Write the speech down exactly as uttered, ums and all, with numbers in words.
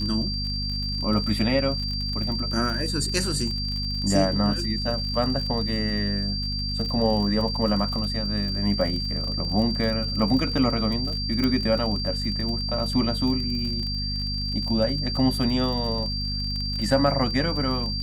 No. O Los Prisioneros, por ejemplo. Ah, eso, eso sí. Ya, sí, no, sí, esas bandas como que son como, digamos, como las más conocidas de, de mi país, creo. Los Bunkers, los Bunkers te los recomiendo. Yo creo que te van a gustar si te gusta Azul Azul y, y Kudai. Es como un sonido quizás más rockero, pero